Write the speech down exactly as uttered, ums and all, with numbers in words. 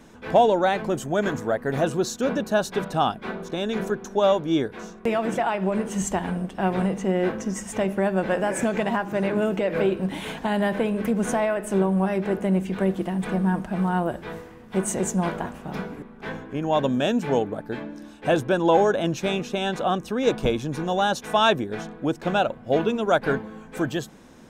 Paula Radcliffe's women's record has withstood the test of time, standing for twelve years. Obviously, I want it to stand. I want it to, to, to stay forever, but that's not going to happen. It will get beaten. And I think people say, oh, it's a long way, but then if you break it down to the amount per mile, it, it's, it's not that far. Meanwhile, the men's world record has been lowered and changed hands on three occasions in the last five years, with Kimetto holding the record for just